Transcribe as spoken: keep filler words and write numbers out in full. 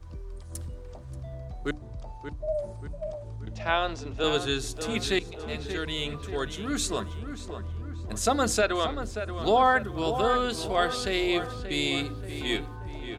Towns and villages teaching and journeying toward Jerusalem. And someone said to him, Lord, will those who are saved be few?